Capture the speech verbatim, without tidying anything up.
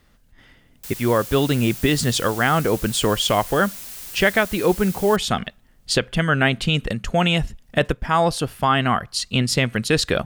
If you are building a business around open source software, check out the Open Core Summit, September nineteenth and twentieth at the Palace of Fine Arts in San Francisco.